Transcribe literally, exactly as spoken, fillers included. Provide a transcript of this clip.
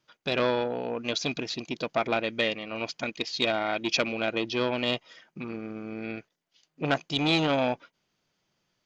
però ne ho sempre sentito parlare bene, nonostante sia, diciamo, una regione, mh, un attimino